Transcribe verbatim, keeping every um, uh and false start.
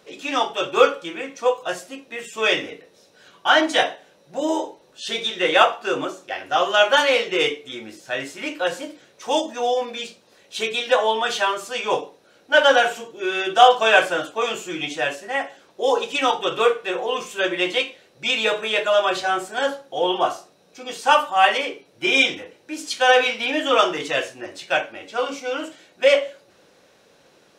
iki nokta dört gibi çok asitik bir su elde ederiz. Ancak bu şekilde yaptığımız, yani dallardan elde ettiğimiz salisilik asit çok yoğun bir şekilde olma şansı yok. Ne kadar su, e, dal koyarsanız koyun suyun içerisine o iki nokta dörtleri oluşturabilecek bir yapıyı yakalama şansınız olmaz. Çünkü saf hali değildir. Biz çıkarabildiğimiz oranda içerisinden çıkartmaya çalışıyoruz ve